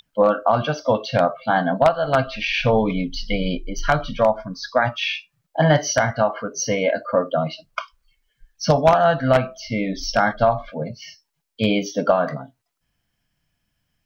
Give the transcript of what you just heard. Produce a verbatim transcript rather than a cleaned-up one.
but I'll just go to our plan. And what I'd like to show you today is how to draw from scratch. And let's start off with, say, a curved item. So what I'd like to start off with is the guideline.